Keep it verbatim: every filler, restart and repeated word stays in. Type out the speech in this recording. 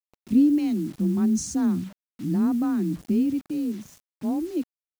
krimen, romansa, laban, fairy tales, comic,